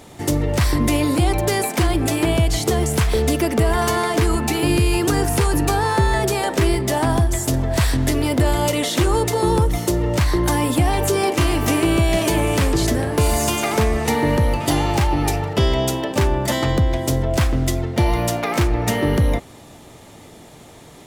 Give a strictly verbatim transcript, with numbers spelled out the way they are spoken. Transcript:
Билет бесконечность, никогда любимых судьба не предаст. Ты мне даришь любовь, а я тебе вечность.